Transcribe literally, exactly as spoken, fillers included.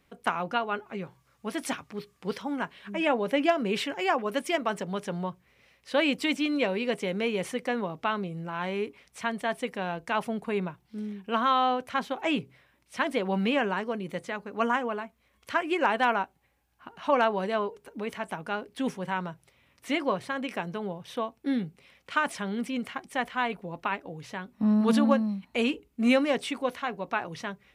祷告完，哎呦，我的脚不不痛了，哎呀，我的腰没事，哎呀，我的肩膀怎么怎么。所以最近有一个姐妹也是跟我报名来参加这个高峰会嘛，嗯，然后她说，哎，常姐，我没有来过你的教会，我来我来。她一来到了，后来我要为她祷告祝福她嘛。结果上帝感动我说，嗯，他曾经他在泰国拜偶像，嗯，我就问，哎，你有没有去过泰国拜偶像？